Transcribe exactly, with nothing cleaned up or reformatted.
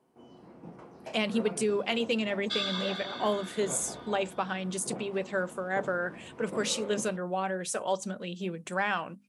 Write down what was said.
and he would do anything and everything and leave all of his life behind just to be with her forever. But of course, she lives underwater, so ultimately he would drown.